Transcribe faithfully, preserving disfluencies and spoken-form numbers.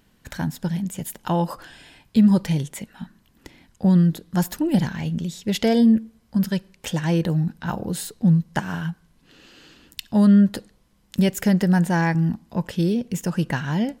Transparenz jetzt auch im Hotelzimmer. Und was tun wir da eigentlich? Wir stellen unsere Kleidung aus und dar. Und jetzt könnte man sagen, okay, ist doch egal,